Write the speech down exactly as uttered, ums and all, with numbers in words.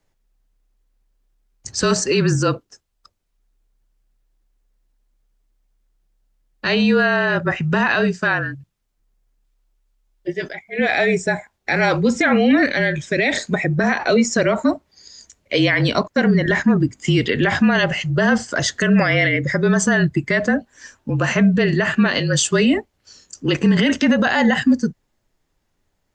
صوص ايه بالظبط؟ ايوه بحبها قوي فعلا. بتبقى حلوة قوي صح. انا بصي عموما انا الفراخ بحبها قوي الصراحة، يعني اكتر من اللحمة بكتير. اللحمة انا بحبها في اشكال معينة، يعني بحب مثلا البيكاتا وبحب اللحمة المشوية، لكن غير كده بقى لحمة